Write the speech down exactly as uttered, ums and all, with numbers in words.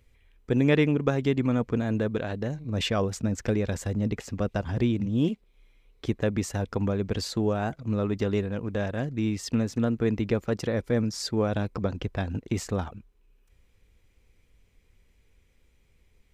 Pendengar yang berbahagia dimanapun Anda berada, Masya Allah senang sekali rasanya di kesempatan hari ini kita bisa kembali bersua melalui jalinan udara di sembilan puluh sembilan koma tiga Fajr F M, Suara Kebangkitan Islam.